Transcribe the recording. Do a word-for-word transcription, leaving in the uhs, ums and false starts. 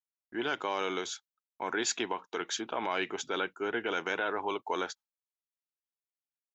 Ülekaalulus on riskifaktoriks südamehaigustele, kõrgele vererõhule, kolest-